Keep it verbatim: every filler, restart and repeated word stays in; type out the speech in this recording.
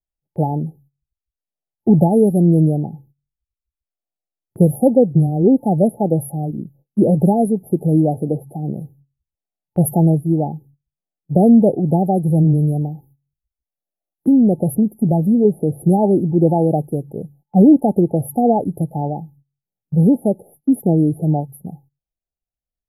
Plan. Udaje, że mnie nie ma. Pierwszego dnia Julka weszła do sali i od razu przykleiła się do ściany. Postanowiła: będę udawać, że mnie nie ma. Inne kosmitki bawiły się, śmiały i budowały rakiety, a Julka tylko stała i czekała. Brzuszek ścisnął jej się mocno.